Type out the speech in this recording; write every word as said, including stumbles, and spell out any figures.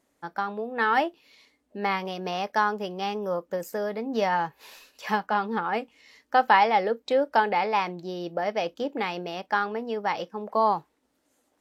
Mà con muốn nói mà ngày mẹ con thì ngang ngược từ xưa đến giờ. Cho con hỏi, có phải là lúc trước con đã làm gì bởi vậy kiếp này mẹ con mới như vậy không cô?